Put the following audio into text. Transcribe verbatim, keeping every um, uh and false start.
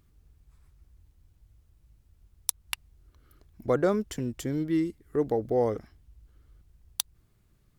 Bɔdɔm tuntum bi robɔ bɔɔl.